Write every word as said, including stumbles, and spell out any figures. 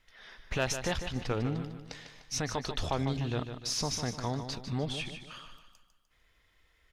Place Terrepintonne, cinquante-trois mille cent cinquante Montsûrs